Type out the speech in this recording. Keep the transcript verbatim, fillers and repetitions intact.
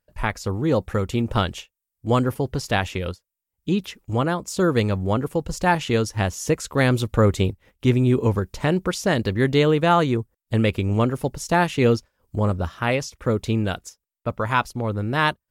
packs a real protein punch. Wonderful Pistachios. Each one-ounce serving of Wonderful Pistachios has six grams of protein, giving you over ten percent of your daily value and making Wonderful Pistachios one of the highest protein nuts. But perhaps more than that,